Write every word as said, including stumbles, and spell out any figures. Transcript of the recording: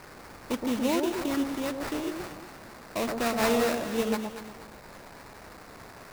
Episode vierundvierzig aus der Reihe Wir machen